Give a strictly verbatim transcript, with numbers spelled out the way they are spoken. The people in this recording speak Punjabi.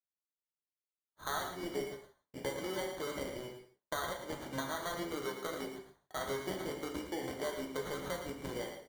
ਅੱਜ ਦੇ ਡਬਲਿਊ ਐਚ ਓ ਨੇ ਭਾਰਤ ਵਿੱਚ ਮਹਾਮਾਰੀ ਨੂੰ ਰੋਕਣ ਵਿੱਚ ਆਰੋਗਯ ਸੇਤੂ ਦੀ ਭੂਮਿਕਾ ਦੀ ਪ੍ਰਸ਼ੰਸਾ ਕੀਤੀ ਹੈ।